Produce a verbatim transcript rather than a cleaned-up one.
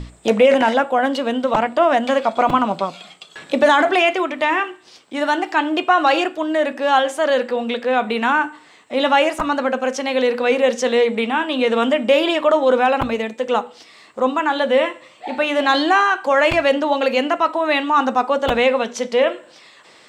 எப்படியே இது நல்லா குழஞ்சி வெந்து வரட்டும். வெந்ததுக்கப்புறமா நம்ம பார்ப்போம். இப்போ இதை அடுப்பில் ஏற்றி விட்டுட்டேன். இது வந்து கண்டிப்பாக வயிறு புண்ணு இருக்குது, அல்சர் இருக்குது உங்களுக்கு அப்படின்னா, இல்லை வயிறு சம்மந்தப்பட்ட பிரச்சனைகள் இருக்குது, வயிறு எரிச்சல் இப்படின்னா நீங்கள் இது வந்து டெய்லியே கூட ஒரு வேளை நம்ம இதை எடுத்துக்கலாம், ரொம்ப நல்லது. இப்போ இது நல்லா குழைய வெந்து உங்களுக்கு எந்த பக்குவம் வேணுமோ அந்த பக்குவத்தில் வேக வச்சுட்டு